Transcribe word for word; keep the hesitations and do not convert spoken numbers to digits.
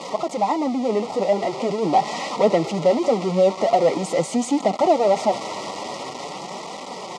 الموافقة العالمية للقرآن الكريم وتنفيذا لتوجيهات الرئيس السيسي، تقرر وفق